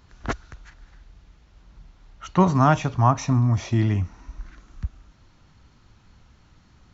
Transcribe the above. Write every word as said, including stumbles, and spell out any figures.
что значит максимум усилий